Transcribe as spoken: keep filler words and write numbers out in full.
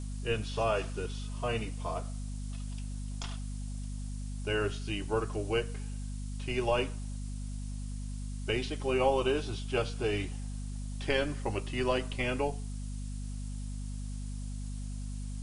inside this Heine pot. There's the vertical wick tea light. Basically all it is is just a tin from a tea light candle